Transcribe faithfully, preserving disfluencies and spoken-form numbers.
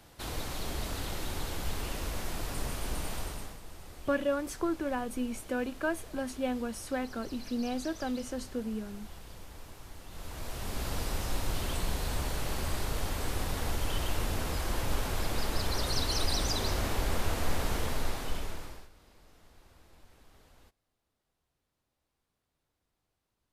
Per raons culturals i històriques, les llengües sueca i finesa també s'estudien.